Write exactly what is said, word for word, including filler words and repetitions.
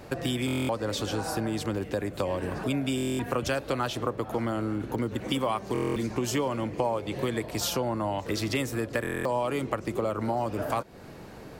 dell'associazionismo del territorio. Quindi il progetto nasce proprio come, come obiettivo a l'inclusione un po' di quelle che sono le esigenze del territorio, in particolar modo il fatto